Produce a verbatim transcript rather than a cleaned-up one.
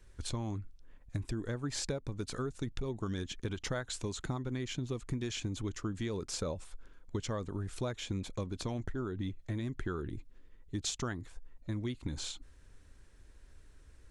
its own, and through every step of its earthly pilgrimage it attracts those combinations of conditions which reveal itself, which are the reflections of its own purity and impurity, its strength and weakness.